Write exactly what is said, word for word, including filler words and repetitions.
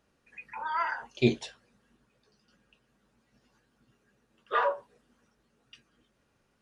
Kate.